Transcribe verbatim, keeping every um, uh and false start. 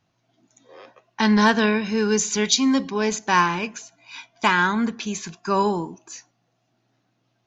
Another, who was searching the boys' bags, found the piece of gold.